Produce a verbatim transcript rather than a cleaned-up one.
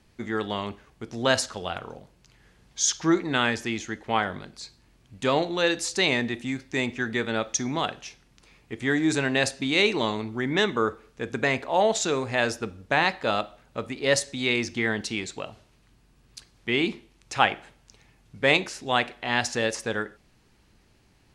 of your loan with less collateral. Scrutinize these requirements. Don't let it stand if you think you're giving up too much. If you're using an S B A loan, remember that the bank also has the backup of the S B A's guarantee as well. B, type. Banks like assets that are